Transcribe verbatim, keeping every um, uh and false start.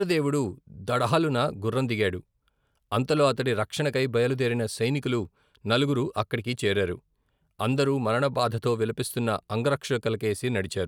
ఇంద్రదేవుడు దఢాలున గుర్రం దిగాడు. అంతలో అతడి రక్షణకై బయలుదేరిన సైనికులు నలుగురు అక్కడికి చేరారు. అందరూ మరణబాధతో విలపిస్తున్న అంగరక్షకులకేసి నడిచారు.